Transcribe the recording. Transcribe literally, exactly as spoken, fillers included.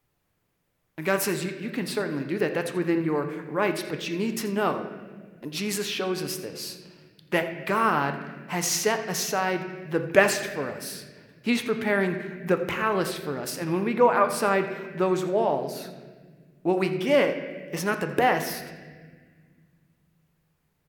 And God says, you, you can certainly do that. That's within your rights, but you need to know, and Jesus shows us this, that God has set aside the best for us. He's preparing the palace for us. And when we go outside those walls, what we get is not the best,